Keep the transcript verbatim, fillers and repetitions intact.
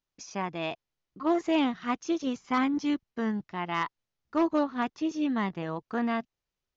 車でごぜんはちじさんじゅっぷんからごごはちじまで行った